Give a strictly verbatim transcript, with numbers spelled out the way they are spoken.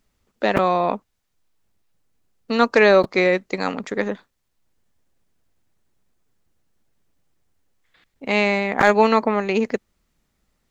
pero no creo que tenga mucho que hacer. Eh, alguno, como le dije, que